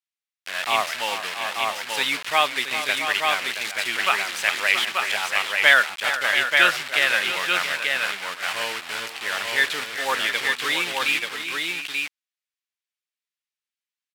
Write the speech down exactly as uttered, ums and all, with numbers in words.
Uh, in right. small business. Uh, in small so you probably think that's pretty probably think that's two degrees separation from Java. Fair enough. It doesn't get any more. It doesn't get any more. Oh, it does, Kieran. I'm here to inform you that we're bringing